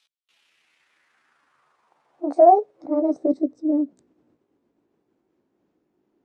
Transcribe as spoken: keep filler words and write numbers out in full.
Джой, рада слышать тебя.